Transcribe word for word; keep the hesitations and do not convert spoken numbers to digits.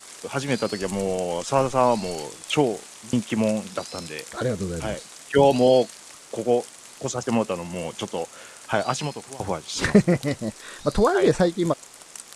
始めた時はもう澤田さんはもう超人気者だったんで、ありがとうございます。はい、今日もここ来させてもらったのもちょっと、はい、足元ふわふわしてます。まあ、とはいえ最近、まあ